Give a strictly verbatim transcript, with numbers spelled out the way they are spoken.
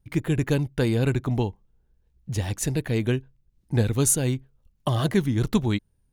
Kick എടുക്കാൻ തയ്യാറെടുക്കുമ്പോ ജാക്സന്റെ കൈകൾ nervous ആയി ആകെ വിയർത്തുപോയി.